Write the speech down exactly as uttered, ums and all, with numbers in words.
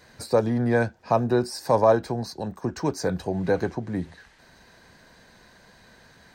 In erster Linie Handels-, Verwaltungs- und Kulturzentrum der Republik.